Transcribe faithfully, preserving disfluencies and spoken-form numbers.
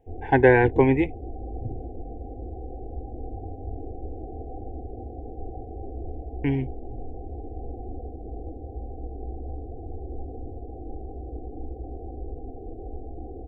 حاجة كوميدي. مم.